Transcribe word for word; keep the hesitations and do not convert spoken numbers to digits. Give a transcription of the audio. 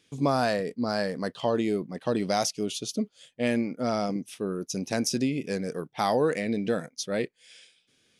my my my cardio my cardiovascular system, and um, for its intensity and or power and endurance, right?